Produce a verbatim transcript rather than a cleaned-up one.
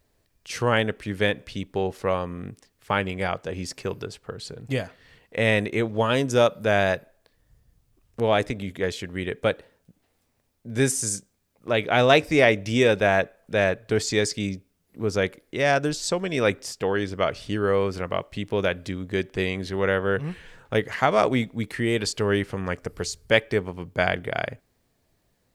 trying to prevent people from finding out that he's killed this person. Yeah. And it winds up that, well, I think you guys should read it, but this is like, I like the idea that, that Dostoevsky was like, yeah, there's so many like stories about heroes and about people that do good things or whatever. Mm-hmm. Like, how about we, we create a story from like the perspective of a bad guy?